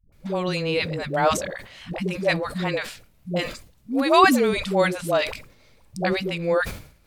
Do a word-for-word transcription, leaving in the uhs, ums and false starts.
totally native in the browser. I think that we're kind of, and we've always been moving towards this, like, everything work